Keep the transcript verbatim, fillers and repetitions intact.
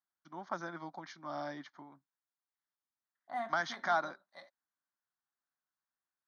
continuam fazendo e vão continuar e, tipo... É, mas, cara... É...